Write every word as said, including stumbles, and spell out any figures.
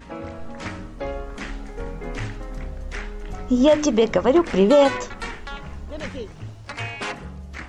Я тебе говорю привет.